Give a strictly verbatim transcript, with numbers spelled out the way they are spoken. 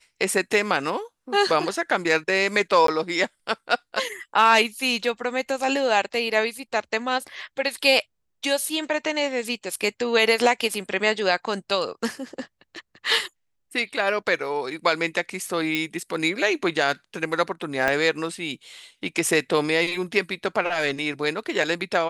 ese tema, ¿no? Vamos a cambiar de metodología. Ay, sí, yo prometo saludarte, ir a visitarte más, pero es que yo siempre te necesito, es que tú eres la que siempre me ayuda con todo. Sí, claro, pero igualmente aquí estoy disponible y pues ya tenemos la oportunidad de vernos y, y que se tome ahí un tiempito para venir. Bueno, que ya le he invitado